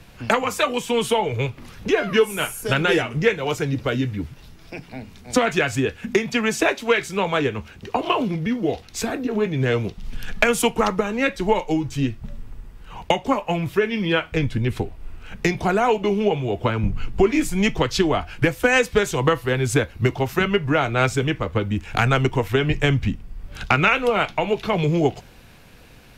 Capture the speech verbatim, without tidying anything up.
I was say was so so ho. Dear biom na na na ya. Dear na was nipa ye biom. So what you say? Into research works no ma ye no. Oma hu bi wo. Sa de we ni na mu. Enso kwa brane te ho otie. Okwa onfreni nua entunifo. Enkwala obehu wo mo kwan mu. Police ni kochewa. The first person obefre ni say me kofre me bra na say me papa bi ana me kofre me M P. Anano a omo ka mo hu wo